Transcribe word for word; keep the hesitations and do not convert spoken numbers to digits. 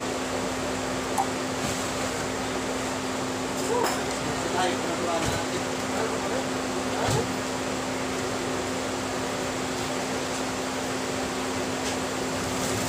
Ay, ginagawa natin.